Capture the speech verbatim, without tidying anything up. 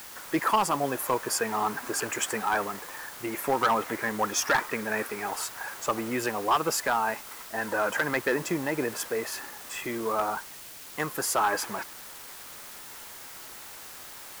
Because I'm only focusing on this interesting island, the foreground was becoming more distracting than anything else. So I'll be using a lot of the sky and uh, trying to make that into negative space to uh, emphasize my